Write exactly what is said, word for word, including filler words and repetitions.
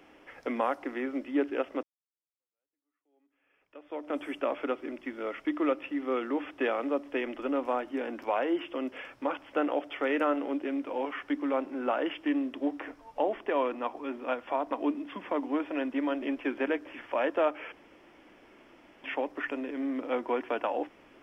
im Markt gewesen, die jetzt erstmal das sorgt natürlich dafür, dass eben diese spekulative Luft, der Ansatz, der eben drinne war, hier entweicht und macht es dann auch Tradern und eben auch Spekulanten leicht, den Druck auf der nach, Fahrt nach unten zu vergrößern, indem man eben hier selektiv weiter Shortbestände im äh, Gold weiter auf